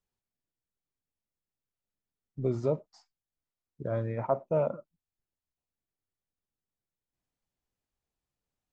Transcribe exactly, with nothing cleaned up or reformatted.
بالظبط. يعني حتى